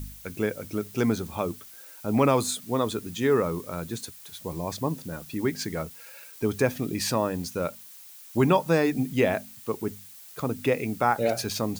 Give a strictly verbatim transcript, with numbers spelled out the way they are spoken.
a, gl- a gl- glimmers of hope. And when I was when I was at the Giro uh, just to, just well last month now, a few weeks ago, there was definitely signs that we're not there yet, but we're kind of getting back yeah. to some